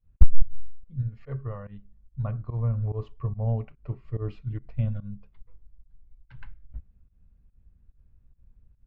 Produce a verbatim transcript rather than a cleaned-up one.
In February, McGovern was promoted to first lieutenant.